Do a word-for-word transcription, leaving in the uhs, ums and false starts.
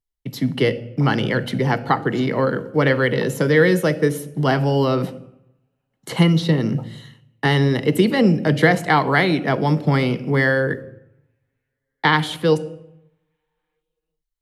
to get money or to have property or whatever it is. So there is like this level of tension, and it's even addressed outright at one point where Ash feels